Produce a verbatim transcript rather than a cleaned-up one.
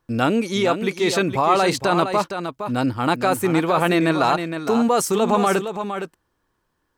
ನಂಗ್ ಈ ಅಪ್ಲಿಕೇಶನ್ ಭಾಳ ಇಷ್ಟನಪ್ಪ. ನನ್ ಹಣಕಾಸಿನ್ ನಿರ್ವಹಣೆನೆಲ್ಲ ತುಂಬಾ ಸುಲಭ ಮಾಡತ್.